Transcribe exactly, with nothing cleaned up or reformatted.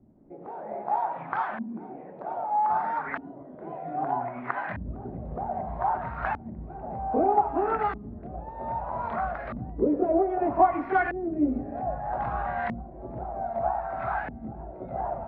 Looks like we're getting this party started.